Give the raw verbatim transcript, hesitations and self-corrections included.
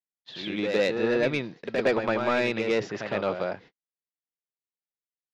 It's really bad. Uh, I mean, at the back of my mind, I guess, is kind of uh,